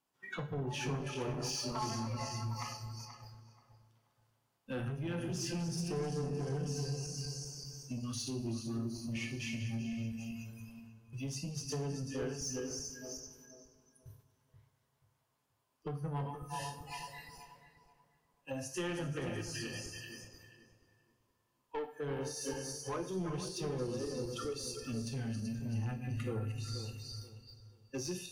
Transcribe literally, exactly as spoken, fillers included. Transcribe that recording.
couple short ones. Um, uh, have you ever seen stairs in Paris? You know, so these Have you seen stairs in Paris? Look them up. Uh, stairs in Paris. Oh, Paris, why do your stairs twist and turn in happy curves? As if